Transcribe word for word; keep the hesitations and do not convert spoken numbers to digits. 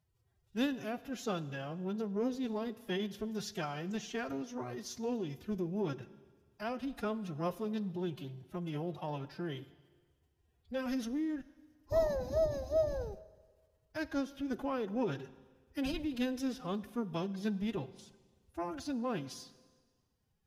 Then, after sundown, when the rosy light fades from the sky and the shadows rise slowly through the wood, out he comes ruffling and blinking from the old hollow tree. Now his weird hoo hoo hoo echoes through the quiet wood, and he begins his hunt for bugs and beetles, frogs and mice.